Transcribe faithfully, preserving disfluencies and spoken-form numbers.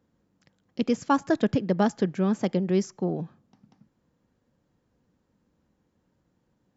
it is faster to take the bus to Jurong Secondary School